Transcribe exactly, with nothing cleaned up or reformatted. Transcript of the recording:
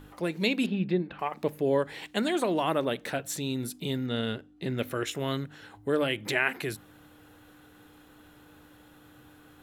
Like maybe he didn't talk before, and there's a lot of like cutscenes in the in the first one where like Jack is